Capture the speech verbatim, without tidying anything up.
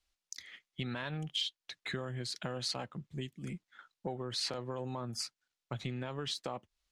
He managed to cure his R S I completely over several months, but he never stopped